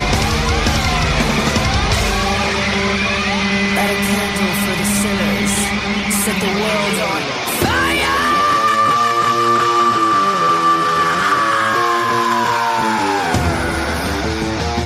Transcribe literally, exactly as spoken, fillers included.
Light a candle for the sinners. Set the world on fire!